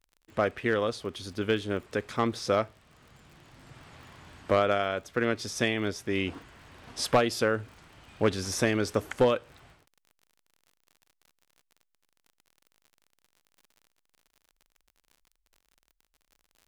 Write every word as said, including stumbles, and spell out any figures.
by Peerless, which is a division of Tecumseh. But uh, it's pretty much the same as the Spicer, which is the same as the Foot.